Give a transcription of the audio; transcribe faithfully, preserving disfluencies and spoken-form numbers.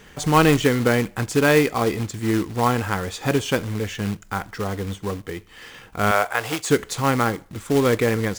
My name's Jamie Bain, and today I interview Ryan Harris, Head of Strength and Conditioning at Dragons Rugby. Uh, and he took time out before their game against